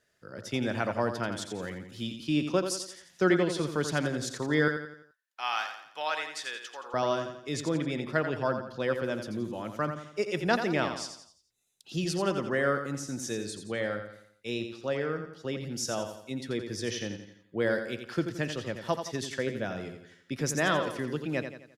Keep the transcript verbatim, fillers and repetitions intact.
a team that had a hard time scoring. He he eclipsed thirty goals for the first time in his career. Uh, bought into Tortorella, is going to be an incredibly hard player for them to move on from. If nothing else, he's one of the rare instances where a player played himself into a position where it could potentially have helped his trade value. Because now, if you're looking at